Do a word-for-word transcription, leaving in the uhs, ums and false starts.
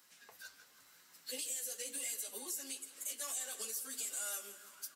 It adds up. They do add up. But who's the me? It don't add up when it's freaking um